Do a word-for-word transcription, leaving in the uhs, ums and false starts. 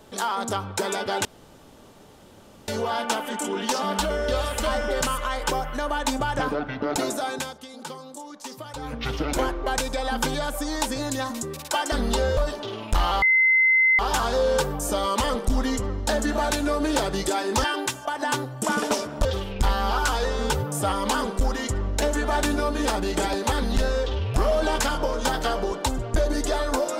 Ata, gala gala. You want to cool your dress. I be my hype, but nobody bother. Designer King Kong Gucci father. What body girl for your season, yeah. Pardon you. Ah, ah, yeah. Saman Kudi. Everybody know me a the guy, man. Padang, bang. Ah, yeah. Saman Kudi. Everybody know me a the guy, man, yeah. Roll like a boat, like a boat. Baby girl, roll